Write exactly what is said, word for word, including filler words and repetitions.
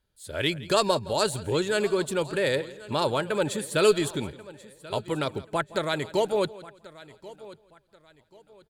సరిగ్గా మా బాస్ భోజనానికి వచ్చినప్పుడే మా వంటమనిషి సెలవు తీసుకుంది, అప్పుడు నాకు పట్టరాని కోపం వ